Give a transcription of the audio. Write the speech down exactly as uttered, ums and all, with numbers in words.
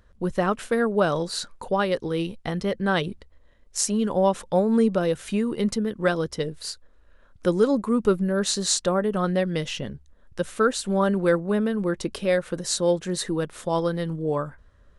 without farewells, quietly and at night, seen off only by a few intimate relatives. The little group of nurses started on their mission, the first one where women were to care for the soldiers who had fallen in war.